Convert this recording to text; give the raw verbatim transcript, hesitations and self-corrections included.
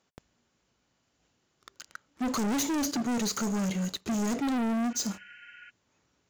Ну конечно я с тобой разговаривать приятно, умница.